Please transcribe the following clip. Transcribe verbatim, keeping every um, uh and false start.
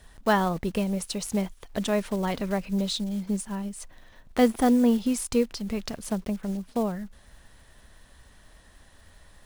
"Well," began Mister Smith, a joyful light of recognition in his eyes. Then suddenly he stooped and picked up something from the floor.